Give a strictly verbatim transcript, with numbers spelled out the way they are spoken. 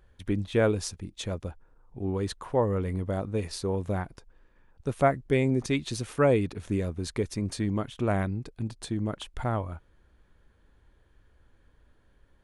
They'd been jealous of each other, always quarrelling about this or that. The fact being that each is afraid of the other's getting too much land and too much power.